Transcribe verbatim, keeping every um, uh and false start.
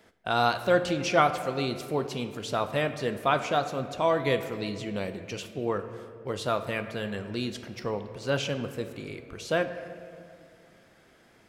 Uh, thirteen shots for Leeds, fourteen for Southampton. Five shots on target for Leeds United, just four for Southampton, and Leeds controlled the possession with fifty-eight percent.